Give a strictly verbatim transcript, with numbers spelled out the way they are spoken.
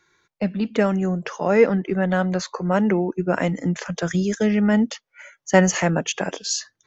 Er blieb der Union treu und übernahm das Kommando über ein Infanterieregiment seines Heimatstaates.